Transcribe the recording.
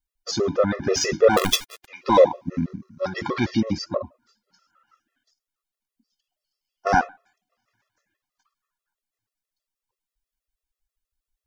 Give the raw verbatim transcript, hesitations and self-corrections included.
Assolutamente sì, però non dico che finiscono. Eh.